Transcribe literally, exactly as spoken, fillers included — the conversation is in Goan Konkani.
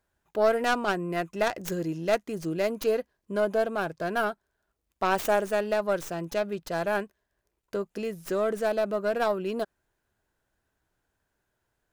पोरण्या मान्न्यांतल्या झरिल्ल्या तिजुल्यांचेर नदर मारतना पासार जाल्ल्या वर्सांच्या विचारान तकली जड जाल्याबगर रावलीना.